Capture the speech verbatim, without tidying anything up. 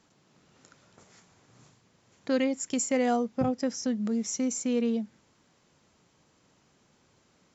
турецкий сериал против судьбы все серии